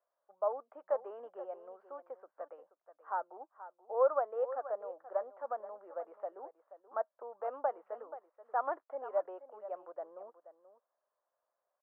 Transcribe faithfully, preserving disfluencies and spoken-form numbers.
ಬೌದ್ಧಿಕ ದೇಣಿಗೆಯನ್ನು ಸೂಚಿಸುತ್ತದೆ ಹಾಗೂ ಓರ್ವ ಲೇಖಕನು ಗ್ರಂಥವನ್ನು ವಿವರಿಸಲು ಮತ್ತು ಬೆಂಬಲಿಸಲು ಸಮರ್ಥನಿರಬೇಕು ಎಂಬುದನ್ನು